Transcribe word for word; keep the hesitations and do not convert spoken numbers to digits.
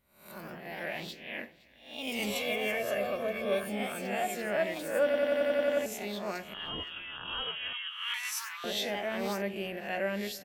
I want to gain a better understanding.